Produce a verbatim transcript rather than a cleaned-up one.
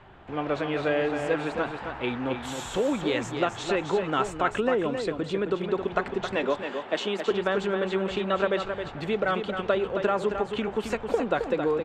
Mam wrażenie, że zewrzeć na... Ej, no co jest? Dlaczego nas tak leją? Przechodzimy do widoku taktycznego. Ja się nie spodziewałem, że my będziemy musieli nadrabiać dwie bramki tutaj od razu po kilku sekundach tego.